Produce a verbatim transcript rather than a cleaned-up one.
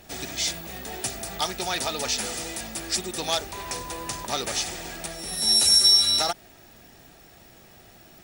আমি তোমায় ভালোবাসি না, শুধু তোমার ভালোবাসি।